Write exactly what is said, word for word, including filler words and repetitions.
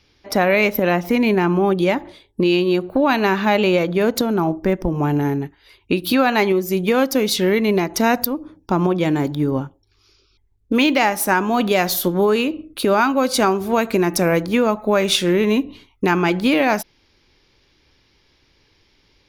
tarehe thelathini na moja ni yenye kuwa na hali ya joto na upepo mwanana, ikiwa na nyuzi joto ishirini na tatu pamoja na jua. Mida ya saa moja asubuhi, kiwango cha mvua kinatarajiwa kuwa ishirini na majira